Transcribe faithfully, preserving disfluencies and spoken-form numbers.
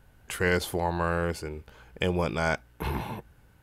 Transformers and, and whatnot.